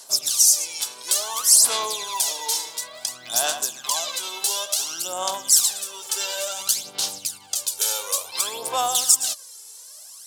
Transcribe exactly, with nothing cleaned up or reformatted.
to see your soul, and then wonder what belongs to them. There are robots